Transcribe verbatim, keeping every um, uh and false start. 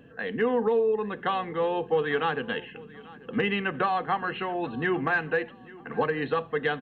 A new role in the Congo for the United Nations. The meaning of Dag Hammarskjöld's new mandate and what he's up against.